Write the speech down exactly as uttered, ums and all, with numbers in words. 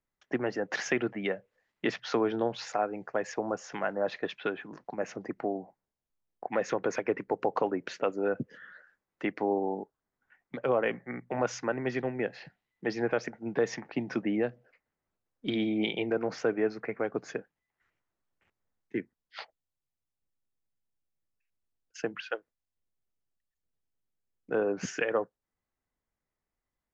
Imagina, terceiro dia, e as pessoas não sabem que vai ser uma semana. Eu acho que as pessoas começam tipo, começam a pensar que é tipo apocalipse, estás a ver? Tipo, agora, uma semana, imagina um mês. Imagina estar tipo no décimo quinto dia e ainda não saberes o que é que vai acontecer. Tipo, cem por cento. Uh, zero.